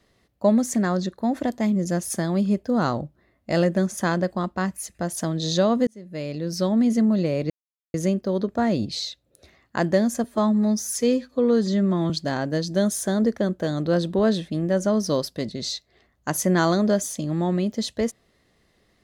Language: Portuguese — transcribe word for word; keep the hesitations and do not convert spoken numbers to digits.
como sinal de confraternização e ritual. Ela é dançada com a participação de jovens e velhos, homens e mulheres em todo o país. A dança forma um círculo de mãos dadas, dançando e cantando as boas-vindas aos hóspedes, assinalando assim um momento especial